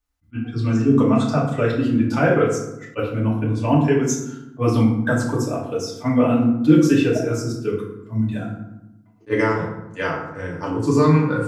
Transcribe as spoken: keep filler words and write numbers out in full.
wenn ich das mal so gemacht habe, vielleicht nicht im Detail, weil das sprechen wir noch in den Roundtables, aber so ein ganz kurzer Abriss. Fangen wir an. Dirk sich als erstes. Dirk, fangen wir dir an. Sehr gerne. Ja, äh, hallo zusammen.